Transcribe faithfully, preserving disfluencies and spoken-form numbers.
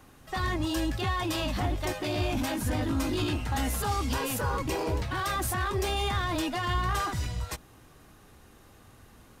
क्या ये हरकतें हैं जरूरी, हंसोगे हंसोगे हाँ सामने आएगा।